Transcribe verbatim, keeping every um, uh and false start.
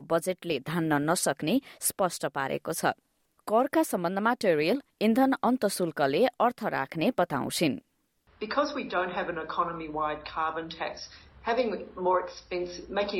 बजेटले धान्न नसक्ने स्पष्ट पारेको छ। करका सम्बन्धमा टेरियल इन्धन अन्तशुल्कले अर्थ राख्ने बताउँछिन्। Because we don't have an economy-wide carbon tax, having more expensive, making